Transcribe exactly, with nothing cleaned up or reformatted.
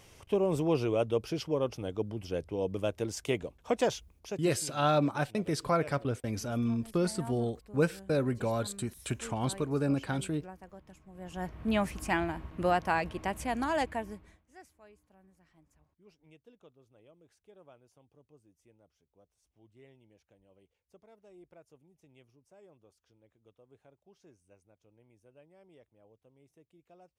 którą złożyła do przyszłorocznego budżetu obywatelskiego. Chociaż przecież... Yes, um, I think there's quite a couple of things. Um, first of all, with the regards to, to transport within the country. Dlatego też mówię, że nieoficjalna była ta agitacja, no ale każdy ze swojej strony zachęcał. Już nie tylko do znajomych skierowane są propozycje na przykład spółdzielni mieszkaniowej. Co prawda jej pracownicy nie wrzucają do skrzynek gotowych arkuszy z zaznaczonymi zadaniami, jak miało to miejsce kilka lat